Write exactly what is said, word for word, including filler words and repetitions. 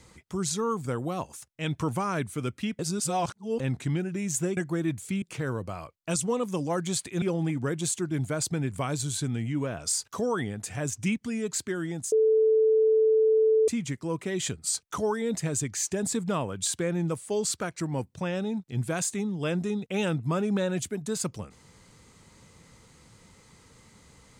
preserve their wealth, and provide for the people and communities they integrated fee care about. As one of the largest and only registered investment advisors in the U S, Corient has deeply experienced strategic locations. Corient has extensive knowledge spanning the full spectrum of planning, investing, lending, and money management discipline.